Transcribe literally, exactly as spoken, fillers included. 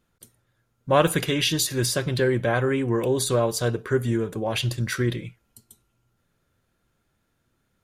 Modifications to the secondary battery were also outside the purview of the Washington Treaty.